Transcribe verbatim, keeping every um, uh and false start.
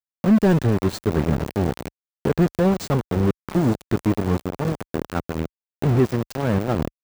When Dante was still a young boy, there befell something which proved to be the most wonderful happening in his entire life.